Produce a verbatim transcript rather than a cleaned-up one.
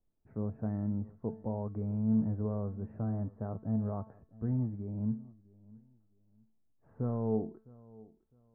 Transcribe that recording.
Pearl Cheyenne East football game, as well as the Cheyenne South and Rock Springs game. So